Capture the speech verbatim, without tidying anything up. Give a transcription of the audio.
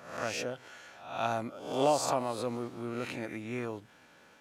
pressure. Um, last time I was on, we, we were looking at the yield